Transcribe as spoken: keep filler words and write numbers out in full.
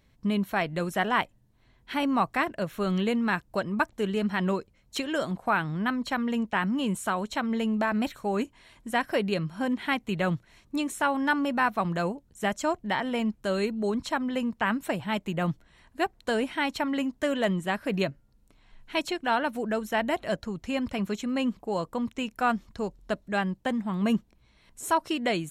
nên phải đấu giá lại. Hay mỏ cát ở phường Liên Mạc, quận Bắc Từ Liêm, Hà Nội, trữ lượng khoảng năm trăm lẻ tám nghìn sáu trăm lẻ ba mét khối, giá khởi điểm hơn hai tỷ đồng, nhưng sau năm mươi ba vòng đấu, giá chốt đã lên tới bốn trăm lẻ tám phẩy hai tỷ đồng, gấp tới hai trăm lẻ bốn lần giá khởi điểm. Hay trước đó là vụ đấu giá đất ở Thủ Thiêm, Thành phố Hồ Chí Minh của công ty con thuộc tập đoàn Tân Hoàng Minh. Sau khi đẩy